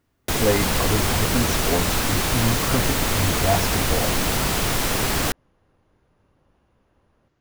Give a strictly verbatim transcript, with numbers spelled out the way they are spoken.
played other different sports, including cricket and basketball.